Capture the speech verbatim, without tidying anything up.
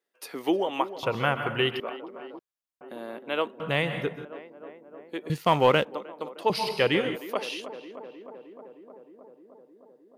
två matcher med publik, va? Eh, nej, de, nej det, hur, hur fan var det? De, de torskade ju först.